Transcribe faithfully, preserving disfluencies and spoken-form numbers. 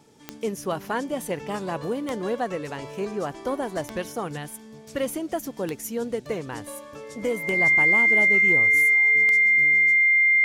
En su afán de acercar la buena nueva del Evangelio a todas las personas, presenta su colección de temas, Desde la Palabra de Dios.